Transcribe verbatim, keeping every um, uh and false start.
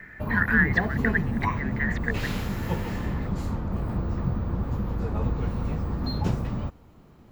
Her eyes were looking into him desperately.